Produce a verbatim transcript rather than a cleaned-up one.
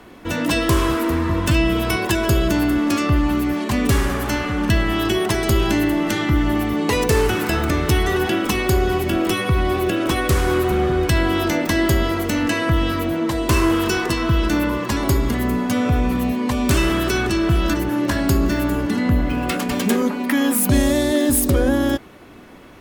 O'tkazib